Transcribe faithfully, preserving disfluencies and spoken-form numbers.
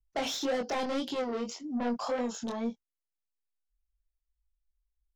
Felly o dan ei gilydd mewn colofnau.